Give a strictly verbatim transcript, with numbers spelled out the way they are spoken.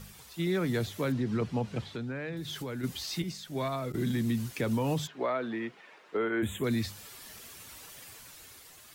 Il y a soit le développement personnel, soit le psy, soit euh, les médicaments, soit les, euh, soit les